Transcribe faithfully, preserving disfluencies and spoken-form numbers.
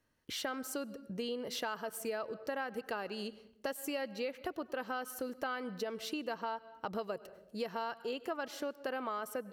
शम्सुद् दीन् शाहस्य उत्तराधिकारी तस्य ज्येष्ठपुत्रः सुल्तान् जम्शीदः अभवत्, यः एकवर्षोत्तरमासद्